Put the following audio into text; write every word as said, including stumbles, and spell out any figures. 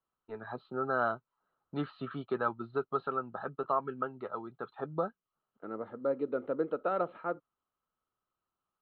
يعني حاسس ان انا نفسي فيه كده، وبالذات مثلا بحب طعم المانجا أوي. انت بتحبها؟ انا بحبها جدا. طب انت تعرف حد